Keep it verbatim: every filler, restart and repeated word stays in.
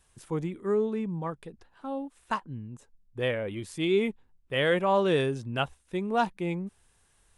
is for the early market. How fattened. There, you see? There it all is, nothing lacking.